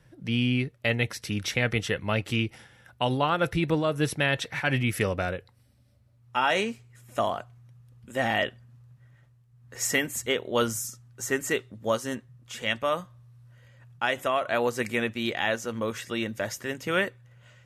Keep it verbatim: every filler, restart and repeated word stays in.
the N X T Championship. Mikey, a lot of people love this match. How did you feel about it? I thought that since it was since it wasn't Ciampa, I thought I wasn't going to be as emotionally invested into it.